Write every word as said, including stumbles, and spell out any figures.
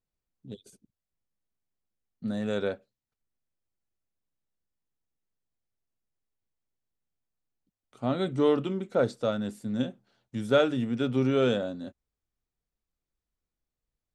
Yes. Neylere? Kanka gördüm birkaç tanesini. Güzeldi gibi de duruyor yani.